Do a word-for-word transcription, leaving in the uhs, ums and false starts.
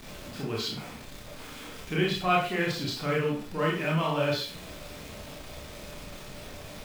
to listen. Today's podcast is titled Bright M L S